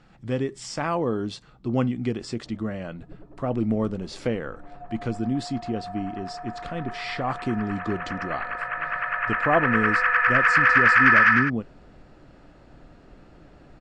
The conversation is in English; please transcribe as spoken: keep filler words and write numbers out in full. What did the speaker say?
that it sours the one you can get at sixty grand probably more than is fair, because the new C T S V is it's kind of shockingly good to drive. The problem is that C T S V, that new one,